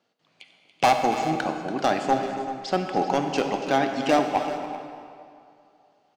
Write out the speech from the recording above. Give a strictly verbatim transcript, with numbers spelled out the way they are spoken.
八號風球好大風，新蒲崗爵祿街依家還